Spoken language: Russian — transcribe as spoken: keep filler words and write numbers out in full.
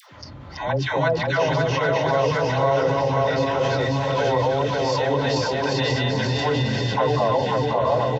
Математика шестая школа.